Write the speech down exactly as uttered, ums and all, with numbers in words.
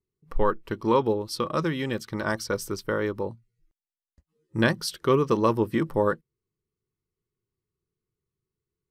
Port to Global so other units can access this variable. Next, go to the level viewport